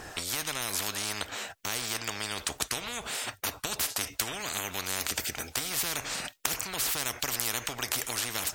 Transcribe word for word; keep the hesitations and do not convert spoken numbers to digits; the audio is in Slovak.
jedenásť hodín aj jednu minútu k tomu a podtitul, alebo nejaký taký ten teaser, Atmosféra první republiky ožíva v